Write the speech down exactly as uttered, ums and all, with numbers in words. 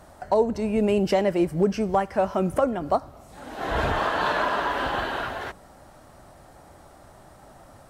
Oh, do you mean Genevieve? Would you like her home phone number?